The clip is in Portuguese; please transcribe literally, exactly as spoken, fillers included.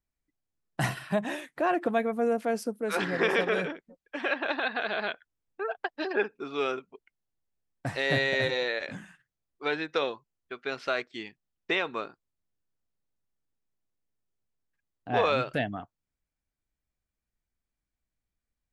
Cara, como é que vai fazer a festa surpresa? Você já vai saber. Tô zoando, pô. É... Mas então, deixa eu pensar aqui. Tema? Pô, É, um tema.